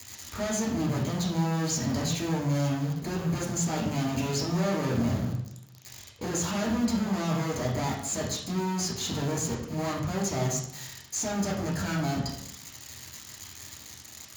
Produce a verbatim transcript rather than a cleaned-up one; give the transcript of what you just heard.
Present we were engineers, industrial men, good business-like managers, and railroad men. It was hardly to be marveled at that such views should elicit warm protest, summed up in the comment,